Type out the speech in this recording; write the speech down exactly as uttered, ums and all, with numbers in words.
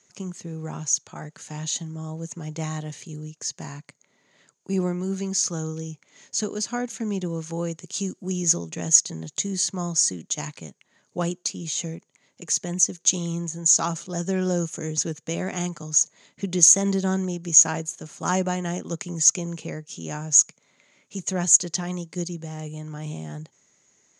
walking through Ross Park Fashion Mall with my dad a few weeks back. We were moving slowly, so it was hard for me to avoid the cute weasel dressed in a too-small suit jacket, white t-shirt, expensive jeans, and soft leather loafers with bare ankles, who descended on me besides the fly-by-night-looking skincare kiosk. He thrust a tiny goodie bag in my hand.